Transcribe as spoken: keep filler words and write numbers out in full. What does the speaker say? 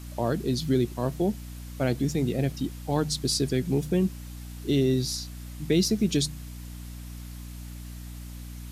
art is really powerful, but I do think the N F T art specific movement is basically just